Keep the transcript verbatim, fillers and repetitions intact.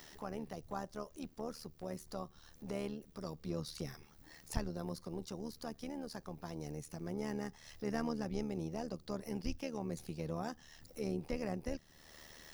cuarenta y cuatro y por supuesto del propio SIAM. Saludamos con mucho gusto a quienes nos acompañan esta mañana. Le damos la bienvenida al doctor Enrique Gómez Figueroa, eh, integrante del